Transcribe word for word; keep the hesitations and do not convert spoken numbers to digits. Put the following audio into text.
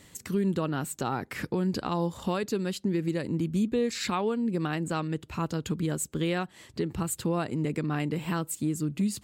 Gründonnerstag und auch heute möchten wir wieder in die Bibel schauen, gemeinsam mit Pater Tobias Breer, dem Pastor in der Gemeinde Herz Jesu Duisburg.